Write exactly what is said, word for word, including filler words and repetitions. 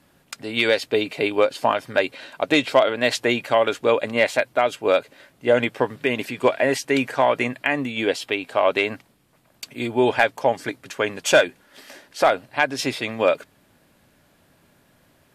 The U S B key works fine for me. I did try it with an S D card as well, and yes, that does work. The only problem being, if you've got an S D card in and the U S B card in, you will have conflict between the two. So, how does this thing work?